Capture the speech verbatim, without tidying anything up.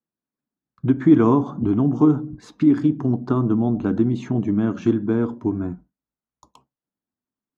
Depuis lors, de nombreux spiripontains demandent la démission du maire Gilbert Baumet.